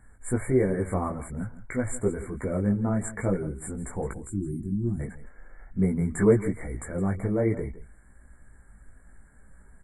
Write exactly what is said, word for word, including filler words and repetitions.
Sophia Ivanovna dressed the little girl in nice clothes and taught her to read and write, meaning to educate her like a lady.